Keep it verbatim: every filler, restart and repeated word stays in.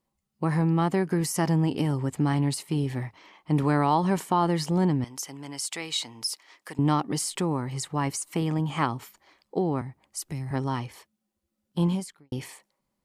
where her mother grew suddenly ill with miner's fever, and where all her father's liniments and ministrations could not restore his wife's failing health or spare her life. In his grief,